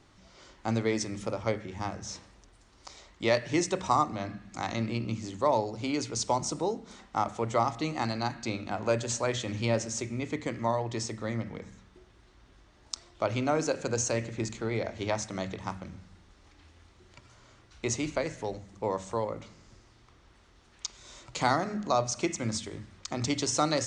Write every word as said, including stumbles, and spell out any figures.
and the reason for the hope he has. Yet his department, uh, in, in his role, he is responsible uh, for drafting and enacting uh, legislation he has a significant moral disagreement with. But he knows that for the sake of his career, he has to make it happen. Is he faithful or a fraud? Karen loves kids ministry and teaches Sunday